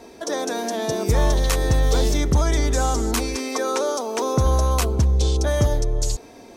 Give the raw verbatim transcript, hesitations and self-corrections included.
Ten a handful. Yeah. When she put it on me, oh, oh, oh.